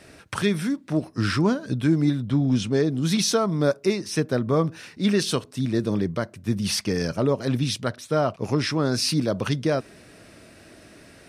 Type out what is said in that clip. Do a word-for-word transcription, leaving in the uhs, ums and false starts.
prévu pour juin deux mille douze, mais nous y sommes et cet album, il est sorti, il est dans les bacs des disquaires. Alors Elvis Blackstar rejoint ainsi la brigade